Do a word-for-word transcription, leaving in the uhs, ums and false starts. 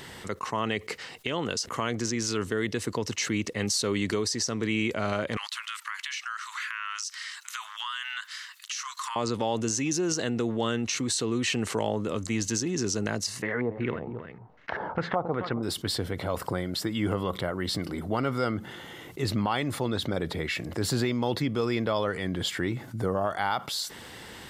A chronic illness. Chronic diseases are very difficult to treat, and so you go see somebody, uh, an alternative practitioner who has the one true cause of all diseases and the one true solution for all of these diseases, and that's very appealing. Let's talk about some of the specific health claims that you have looked at recently. One of them is mindfulness meditation. This is a multi-billion dollar industry. There are apps.